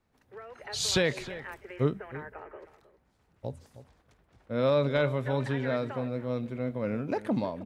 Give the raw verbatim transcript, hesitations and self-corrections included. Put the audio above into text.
Sick. Uh. Wat? Ja, dat rijden voor het volgende seizoen uit. Kan ik wel natuurlijk komen. Lekker man.